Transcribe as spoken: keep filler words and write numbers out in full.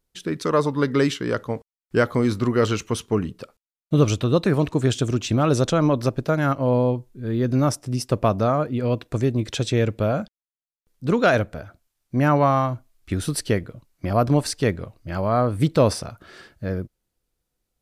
tej coraz odleglejszej, jaką, jaką jest druga Rzeczpospolita. No dobrze, to do tych wątków jeszcze wrócimy, ale zacząłem od zapytania o jedenastego listopada i o odpowiednik trzeciej R P. Druga R P miała Piłsudskiego, miała Dmowskiego, miała Witosa.